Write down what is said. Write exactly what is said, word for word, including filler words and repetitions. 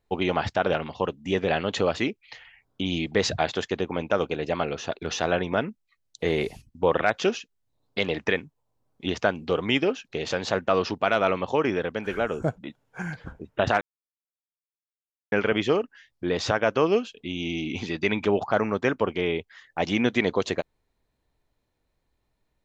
poquillo más tarde, a lo mejor diez de la noche o así, y ves a estos que te he comentado que le llaman los, los salaryman, eh, borrachos en el tren. Y están dormidos, que se han saltado su parada a lo mejor, y de repente, claro, estás en el revisor, les saca a todos y, y se tienen que buscar un hotel porque allí no tiene coche